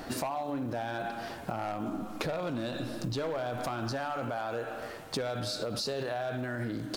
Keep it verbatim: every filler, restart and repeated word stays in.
Following that um, covenant, Joab finds out about it. Joab's upset at Abner. He